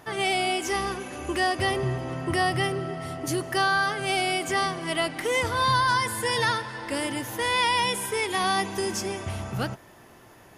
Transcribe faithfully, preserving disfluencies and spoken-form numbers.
जा गगन गगन झुकाए जा, रख हौसला कर फैसला तुझे वक्त